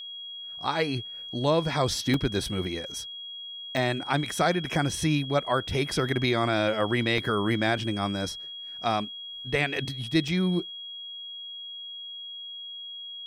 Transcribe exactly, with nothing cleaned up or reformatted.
I love how stupid this movie is. And I'm excited to kind of see what our takes are going to be on a, a remake or a reimagining on this. Um, Dan, did, did you...